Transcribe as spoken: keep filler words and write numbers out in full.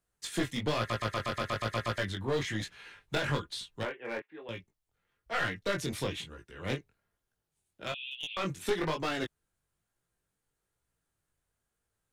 fifty bucks, bags of groceries, that hurts, right? And I feel like, all right, that's inflation right there, right? Uh, I'm thinking about buying a